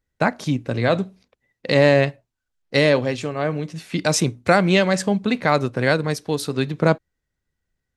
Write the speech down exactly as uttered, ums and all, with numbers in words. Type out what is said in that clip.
daqui, tá ligado? É, é, o regional é muito difícil. Assim, pra mim é mais complicado, tá ligado? Mas, pô, sou doido pra.